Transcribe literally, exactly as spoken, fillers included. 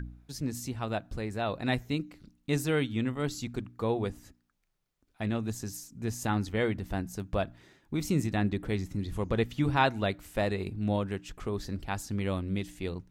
interesting to see how that plays out. And I think, is there a universe you could go with? I know this is this sounds very defensive, but we've seen Zidane do crazy things before. But if you had like Fede, Modric, Kroos, and Casemiro in midfield,